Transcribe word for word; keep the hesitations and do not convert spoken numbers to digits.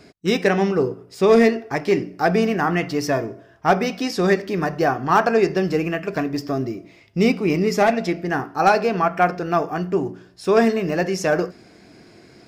ఈ క్రమంలో సోహెల్, అఖిల్ అభిని నామినేట్ చేశారు. అభికి సోహెల్కి మధ్య మాటల యుద్ధం జరిగినట్లు కనిపిస్తోంది. నీకు ఎన్నిసార్లు చెప్పినా అలాగే మాట్లాడుతున్నావు అంటూ సోహెల్ని నిలదీశాడు.